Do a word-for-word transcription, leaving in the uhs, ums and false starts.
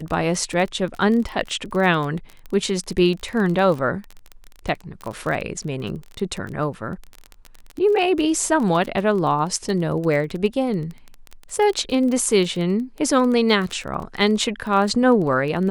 by a stretch of untouched ground which is to be turned over, technical phrase meaning to turn over, you may be somewhat at a loss to know where to begin. Such indecision is only natural and should cause no worry on the